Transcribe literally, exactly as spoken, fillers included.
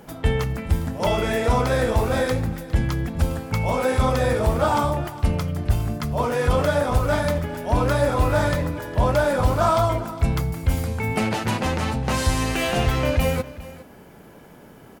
Ole, ole, ole, ole, ole, ole, ole, ole, ole, ole, ole, ole, ole.